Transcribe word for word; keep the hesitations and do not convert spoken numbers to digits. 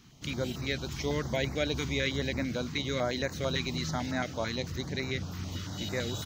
की गलती है। तो चोट बाइक वाले को भी आई है, लेकिन गलती जो हाइलक्स वाले की थी, सामने आपको हाइलक्स दिख रही है, ठीक है, उस